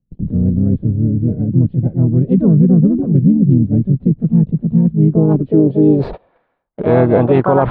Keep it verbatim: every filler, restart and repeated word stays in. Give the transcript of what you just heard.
As much as that now, but it does, it does, it was not between the teams, like, it was tit for tat, tit for tat, we got opportunities, uh, and they got